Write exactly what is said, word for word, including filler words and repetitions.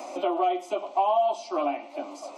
the rights of all Sri Lankans.